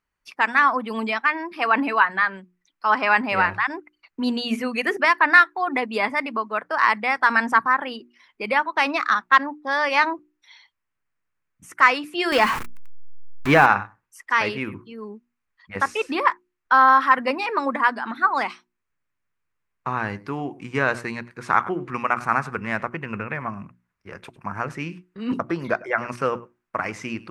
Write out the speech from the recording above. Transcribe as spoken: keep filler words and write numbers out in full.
Karena ujung-ujungnya kan hewan-hewanan. Kalau Iya. hewan-hewanan, mini zoo gitu sebenarnya karena aku udah biasa di Bogor tuh ada taman safari. Jadi aku kayaknya akan ke yang Skyview ya, Iya, Skyview. Skyview. Tapi Yes. dia eh, harganya emang udah agak mahal ya. Ah, itu iya seingat se- aku belum pernah ke sana sebenarnya, tapi denger-denger emang ya cukup mahal sih. Hmm. Tapi nggak yang se-pricey itu.